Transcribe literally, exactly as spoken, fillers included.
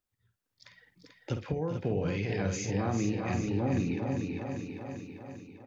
The poor boy has salami and bologna.